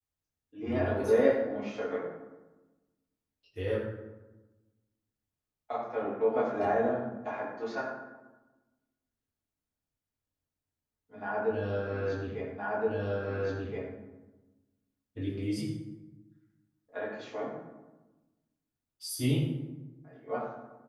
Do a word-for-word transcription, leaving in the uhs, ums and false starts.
ليها قول اسم. أجزاء ومش شجرة. كتاب. أكتر لغة في العالم تحدثا من عدد آه ال... السكان من عدد آه ال... السكان. الإنجليزي. ركز شوية. الصيني. أيوه.